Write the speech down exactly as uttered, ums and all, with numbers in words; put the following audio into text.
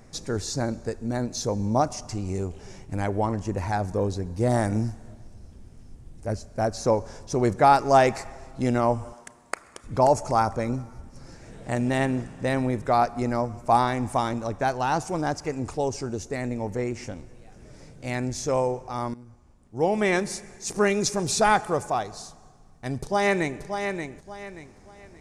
sister sent that meant so much to you, and I wanted you to have those again. That's, that's so, so we've got like, you know, golf clapping, and then, then we've got, you know, fine, fine. Like that last one, that's getting closer to standing ovation. And so um, romance springs from sacrifice and planning, planning, planning, planning.